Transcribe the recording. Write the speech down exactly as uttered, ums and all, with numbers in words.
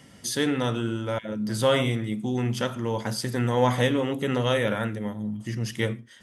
وصلنا الديزاين يكون شكله، حسيت ان هو حلو، ممكن نغير عندي، ما مفيش مشكلة.